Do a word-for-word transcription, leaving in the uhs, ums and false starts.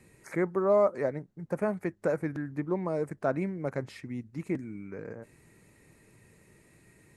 خبرة يعني، انت فاهم، في الت... في الدبلوم في التعليم ما كانش بيديك ال...